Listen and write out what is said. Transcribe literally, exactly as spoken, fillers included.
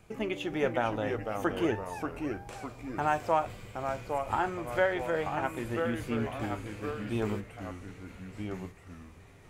I think it should be a ballet, be a ballet for kids. For kids, for kids. And I thought, and I thought, I'm very, very happy that you seem to be able to be able to